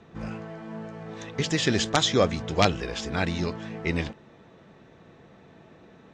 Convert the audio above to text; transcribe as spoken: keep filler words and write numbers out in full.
Este es el espacio habitual del escenario en el